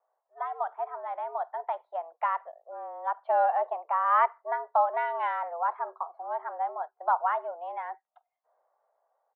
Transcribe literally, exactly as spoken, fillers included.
ได้หมดให้ทำอะไรได้หมดตั้งแต่เขียนการ์ดรับเชิญเออเขียนการ์ดนั่งโต๊ะหน้างานหรือว่าทำของฉันก็ทำได้หมดจะบอกว่าอยู่นี่นะ